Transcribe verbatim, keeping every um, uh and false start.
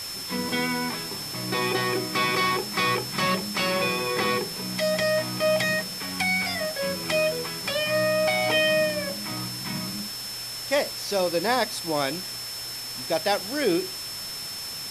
Okay, so the next one, you've got that root.